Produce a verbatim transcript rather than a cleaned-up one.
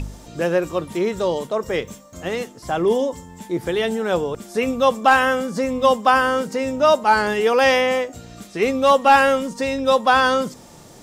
Desde el Cortijito, Torpe, ¿eh? Salud y feliz año nuevo. Single band, single band, single band, y olé. Single band, single band.